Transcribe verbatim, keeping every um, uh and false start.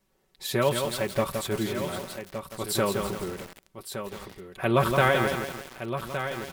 Zelfs als hij dacht dat ze ruzie maakten, wat zelden gebeurde. Hij lag daar in het